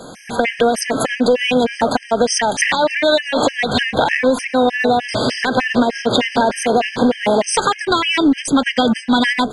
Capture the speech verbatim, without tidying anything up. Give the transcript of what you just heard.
for us from doing and all kind of other stuff. I would really like to like have every single one of them. I'm part of my culture, so that can be better. So I'm not, I'm not,